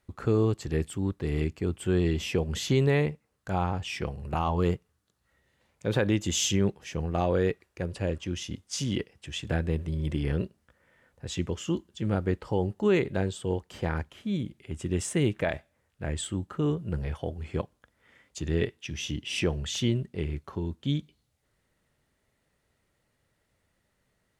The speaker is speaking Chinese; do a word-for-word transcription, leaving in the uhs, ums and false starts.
考一个主题叫做上新的加上老的。检查你一想，上老的检查就是指的，就是咱的年龄。但是牧师即摆要通过咱所徛起的这个世界来思考两个方向，一个就是上新的科技。